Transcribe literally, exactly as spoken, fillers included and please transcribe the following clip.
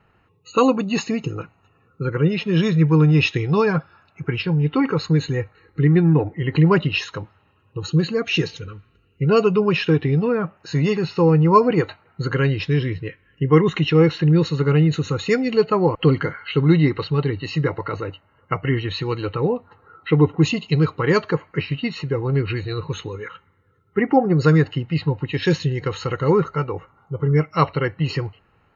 Стало быть, действительно, в заграничной жизни было нечто иное, и причем не только в смысле племенном или климатическом, но в смысле общественном. И надо думать, что это иное свидетельствовало не во вред заграничной жизни, ибо русский человек стремился за границу совсем не для того только, чтобы людей посмотреть и себя показать, а прежде всего для того, чтобы вкусить иных порядков, ощутить себя в иных жизненных условиях. Припомним заметки и письма путешественников сороковых годов, например, автора писем